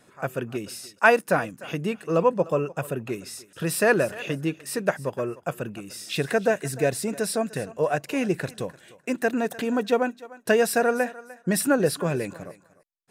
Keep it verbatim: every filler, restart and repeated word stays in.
afar geys, airtime xidig laba boqol afar geys, reseller xidig saddex boqol afar geys. Shirkadda isgaarsiinta Somtel oo aad ka heli karto internet qiimo jaban, tayo sare leh, misna la isku haleyn karo.